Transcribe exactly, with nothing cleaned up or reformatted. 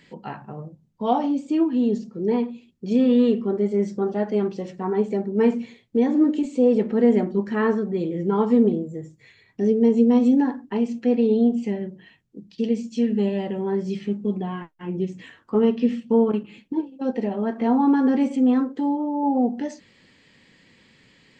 corre-se o risco, né, de ir, acontecer esse contratempo, você ficar mais tempo, mas mesmo que seja, por exemplo, o caso deles, nove meses, assim, mas imagina a experiência que eles tiveram, as dificuldades, como é que foi, né, e outra, ou até um amadurecimento pessoal,